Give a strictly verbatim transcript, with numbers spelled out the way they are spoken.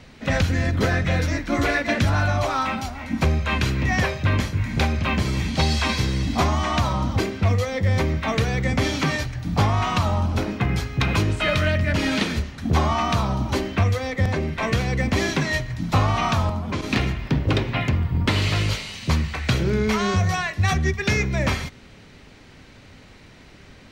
Every reggae, little reggae, Talawa. Yeah. Oh, a reggae, a reggae music. Oh, it's your reggae music. Oh, a reggae, a reggae music. Oh. Mm. All right, now do you believe me?